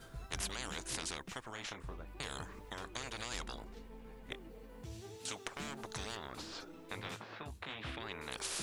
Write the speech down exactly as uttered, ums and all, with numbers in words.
Its merits as a preparation for the hair are undeniable. Superb gloss and a silky fineness.